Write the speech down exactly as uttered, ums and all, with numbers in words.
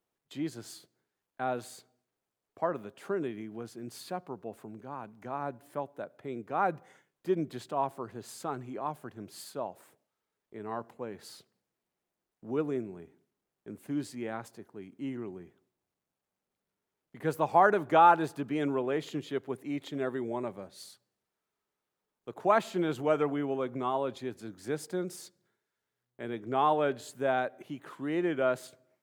Jesus, as part of the Trinity, was inseparable from God. God felt that pain. God didn't just offer his Son, he offered himself in our place, willingly, enthusiastically, eagerly. Because the heart of God is to be in relationship with each and every one of us. The question is whether we will acknowledge his existence and acknowledge that he created us